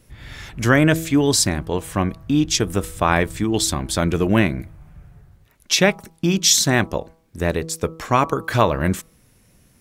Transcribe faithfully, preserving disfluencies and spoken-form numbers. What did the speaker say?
Drain a fuel sample from each of the five fuel sumps under the wing. Check each sample that it's the proper color and